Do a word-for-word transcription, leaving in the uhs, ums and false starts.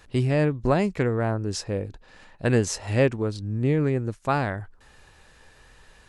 He had a blanket around his head, and his head was nearly in the fire.